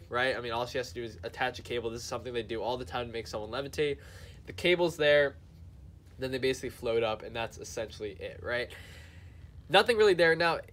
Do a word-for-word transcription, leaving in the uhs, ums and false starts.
right? I mean, all she has to do is attach a cable. This is something they do all the time to make someone levitate. The cable's there, then they basically float up, and that's essentially it, right? Nothing really there. Now,